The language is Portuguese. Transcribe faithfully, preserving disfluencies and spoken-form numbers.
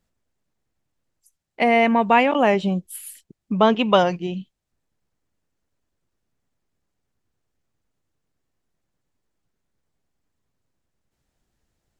É Mobile Legends. Bang Bang.